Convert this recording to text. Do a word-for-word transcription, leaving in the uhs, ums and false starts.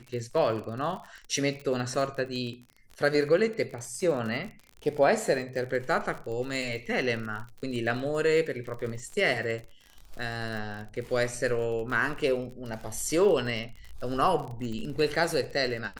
che svolgo, no? Ci metto una sorta di, fra virgolette, passione che può essere interpretata come telema, quindi l'amore per il proprio mestiere, eh, che può essere, ma anche un, una passione, un hobby, in quel caso è telema.